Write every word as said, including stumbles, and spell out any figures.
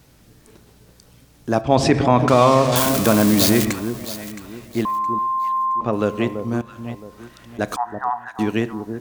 La pensée prend corps dans la musique, et par le rythme, la conscience du rythme.